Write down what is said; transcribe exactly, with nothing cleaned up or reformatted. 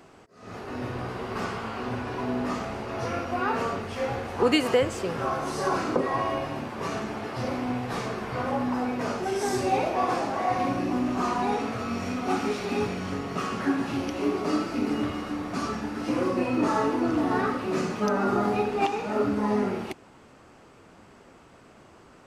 What is dancing?